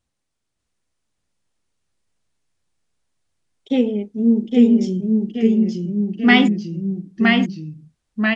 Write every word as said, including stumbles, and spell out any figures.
Que, entendi, entendi. Mas, mas, mas